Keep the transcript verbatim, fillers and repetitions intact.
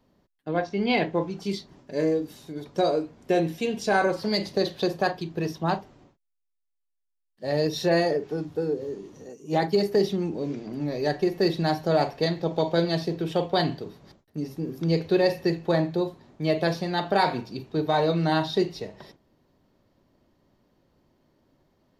No właśnie nie, bo widzisz, to, ten film trzeba rozumieć też przez taki pryzmat, że to, to, jak, jesteś, jak jesteś nastolatkiem, to popełnia się dużo błędów. Niektóre z tych błędów nie da się naprawić i wpływają na życie.